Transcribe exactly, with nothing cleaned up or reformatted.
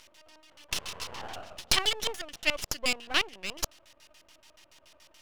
Challenges and threats to the environment